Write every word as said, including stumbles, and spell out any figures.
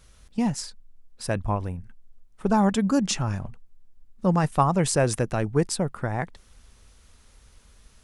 "Yes," said Pauline, "for thou art a good child, though my father says that thy wits are cracked."